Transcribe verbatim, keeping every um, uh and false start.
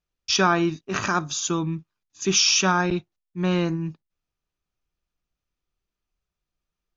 Siaidd uchafswm, ffisiau, myn.